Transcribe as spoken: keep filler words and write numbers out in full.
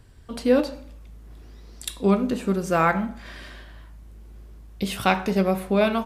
notiert. Und ich würde sagen, ich frage dich aber vorher noch